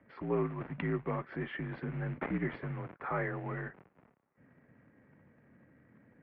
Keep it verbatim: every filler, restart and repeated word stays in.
Slowed with gearbox issues, and then Peterson with tire wear.